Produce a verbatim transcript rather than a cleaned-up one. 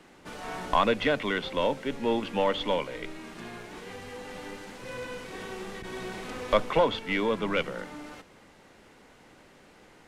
On a gentler slope, it moves more slowly. A close view of the river.